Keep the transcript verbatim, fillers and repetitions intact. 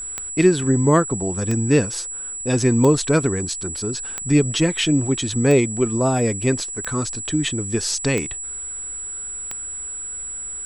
It is remarkable that in this, as in most other instances, the objection which is made would lie against the constitution of this state.